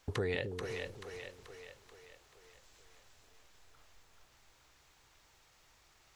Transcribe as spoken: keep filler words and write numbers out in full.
Appropriate. Appropriate.